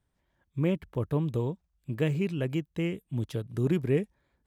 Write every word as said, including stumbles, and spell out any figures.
mate ᱯᱚᱴᱚᱢ ᱫᱚ ᱜᱟᱹᱦᱤᱨ ᱞᱟᱹᱜᱤᱫ ᱛᱮ ᱢᱩᱪᱟᱹᱫ ᱫᱩᱨᱤᱵᱽ ᱨᱮ